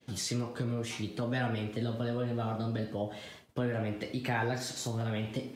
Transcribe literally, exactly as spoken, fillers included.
bellissimo che mi è uscito, veramente lo volevo guardare un bel po'. Poi veramente i Kallax sono veramente